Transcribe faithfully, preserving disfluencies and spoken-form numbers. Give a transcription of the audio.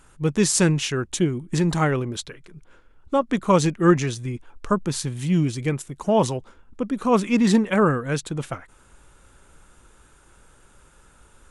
But this censure, too, is entirely mistaken, not because it urges the purposive views against the causal, but because it is in error as to the fact.